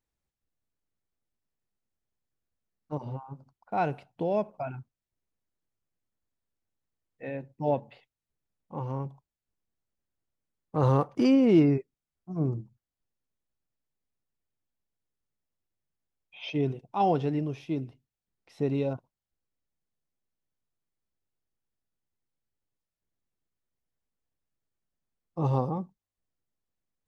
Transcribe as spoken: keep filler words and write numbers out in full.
Aham. Cara, que top, cara. É top. Aham. Aham. E. Hum, Chile. Aonde? Ali no Chile? Que seria. Aham.